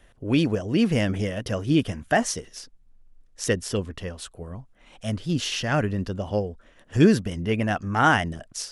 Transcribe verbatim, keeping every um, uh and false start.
"We will leave him here till he confesses," said Silvertail Squirrel, and he shouted into the hole, "Who's been digging up my nuts?"